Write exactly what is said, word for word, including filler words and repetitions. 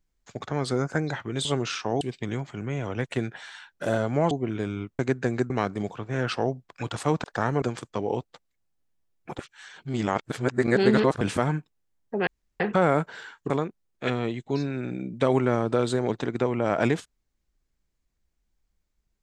في مجتمع زي ده تنجح بنسبة من الشعوب مليون في المية، ولكن آه معظم ال- ال- جدا جدا مع الديمقراطية هي شعوب متفاوتة تتعامل جداً في الطبقات متف- ميل على مهم. نجاح في الفهم. تمام. فمثلا آه يكون دولة، ده زي ما قلت لك دولة ألف